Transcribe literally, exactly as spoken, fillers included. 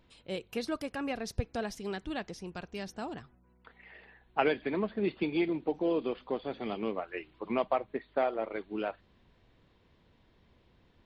Eh, ¿Qué es lo que cambia respecto a la asignatura que se impartía hasta ahora? A ver, tenemos que distinguir un poco dos cosas en la nueva ley. Por una parte está la regulación